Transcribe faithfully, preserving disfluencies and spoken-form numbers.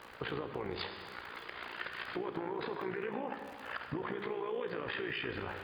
Прошу запомнить. Вот на высоком берегу двухметровое озеро, все исчезло.